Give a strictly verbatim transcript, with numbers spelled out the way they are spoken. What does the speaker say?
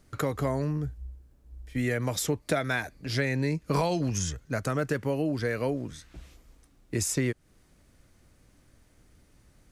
concombre, puis un morceau de tomate, gêné, rose. La tomate n'est pas rouge, elle est rose. Et c'est